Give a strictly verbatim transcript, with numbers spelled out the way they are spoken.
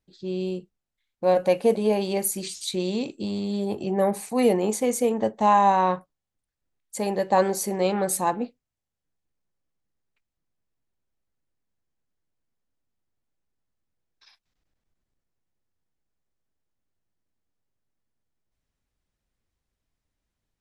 que eu até queria ir assistir e, e não fui. Eu nem sei se ainda tá, se ainda tá no cinema, sabe?